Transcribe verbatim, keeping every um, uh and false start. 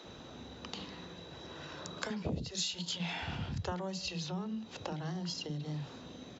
компьютерщики второй сезон вторая серия.